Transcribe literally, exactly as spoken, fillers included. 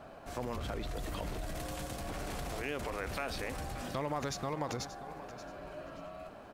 ¿Cómo nos ha visto este hijo? Ha venido por detrás, ¿eh? No lo mates, no lo mates.